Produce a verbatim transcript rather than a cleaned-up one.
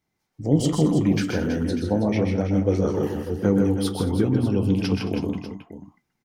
Wąską uliczkę między dwoma rzędami bazarów wypełniał skłębiony malowniczo tłum.